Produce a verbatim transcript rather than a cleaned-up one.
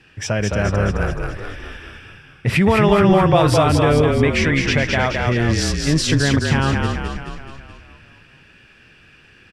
Excited, Excited to have her. That. If you want to learn more about Zondo, make sure you check out his Instagram account.